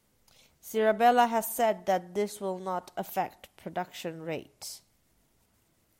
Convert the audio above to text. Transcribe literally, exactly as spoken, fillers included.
Sirabella has said that this will not affect production rates.